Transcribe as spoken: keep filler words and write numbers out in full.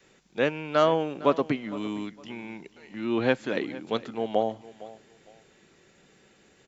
Then now, what topic you think you have like want to know more?